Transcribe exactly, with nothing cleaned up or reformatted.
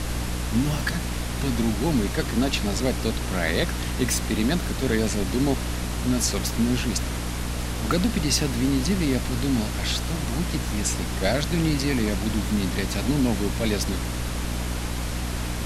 Ну а как по-другому и как иначе назвать тот проект, эксперимент, который я задумал над собственной жизнью? В году пятьдесят две недели я подумал, а что будет, если каждую неделю я буду внедрять одну новую полезную